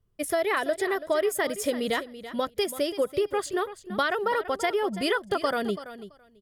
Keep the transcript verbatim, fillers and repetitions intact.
ବିଷୟରେ ଆଲୋଚନା କରି ସାରିଛେ ମୀରା। ମତେ ସେଇ ଗୋଟିଏ ପ୍ରଶ୍ନ ବାରମ୍ବାର ପଚାରି ଆଉ ବିରକ୍ତ କରନି।